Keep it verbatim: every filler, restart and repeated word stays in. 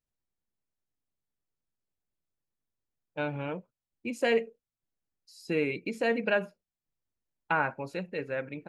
Aham. E série, sei. E série brasileira. Ah, com certeza, é